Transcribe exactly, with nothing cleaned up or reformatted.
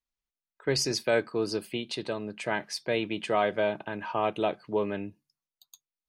Chris's vocals are featured on the tracks "Baby Driver" and "Hard Luck Woman".